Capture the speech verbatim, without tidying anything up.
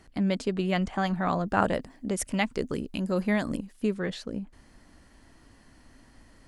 and Mitya began telling her all about it, disconnectedly, incoherently, feverishly.